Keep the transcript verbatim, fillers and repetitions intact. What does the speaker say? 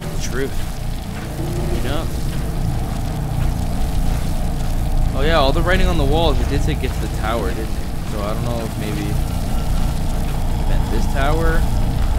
The truth. You know? Oh yeah, all the writing on the walls, it did say get to the tower, didn't it? So I don't know if maybe it meant this tower.